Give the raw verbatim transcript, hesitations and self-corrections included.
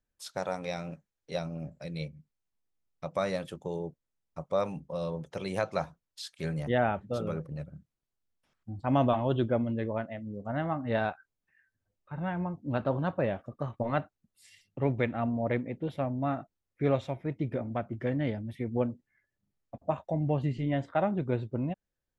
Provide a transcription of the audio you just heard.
sekarang yang yang ini apa yang cukup apa uh, terlihat lah skillnya ya, sebagai penyerang. Sama Bang, aku juga menjagokan M U karena emang ya karena emang nggak tahu kenapa ya kekeh banget Ruben Amorim itu sama filosofi tiga empat tiga-nya ya, meskipun apa komposisinya sekarang juga sebenarnya